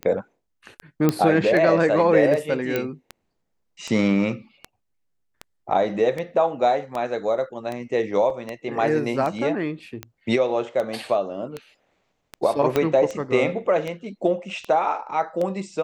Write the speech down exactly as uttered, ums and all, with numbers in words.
cara. Meu A sonho é ideia chegar é lá essa, a igual ideia é a eles, tá gente. ligado? Sim. A ideia é a gente dar um gás mais agora quando a gente é jovem, né? Tem mais energia, Exatamente. biologicamente falando. Sofre um Aproveitar pouco esse agora. tempo para a gente conquistar a condição